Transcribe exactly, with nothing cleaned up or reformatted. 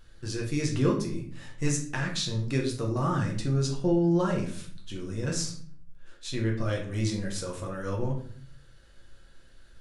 As if he is guilty, his action gives the lie to his whole life, Julius, she replied, raising herself on her elbow.